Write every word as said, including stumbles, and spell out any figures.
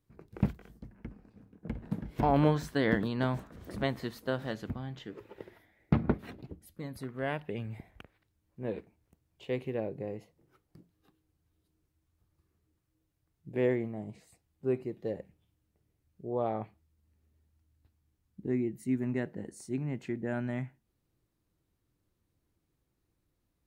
almost there, you know. Expensive stuff has a bunch of expensive wrapping. Look, check it out, guys. Very nice. Look at that. Wow. Look, it's even got that signature down there.